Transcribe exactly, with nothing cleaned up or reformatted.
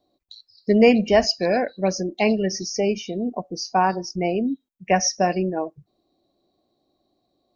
The name Jasper was an Anglicization of his father's name, Gasparino.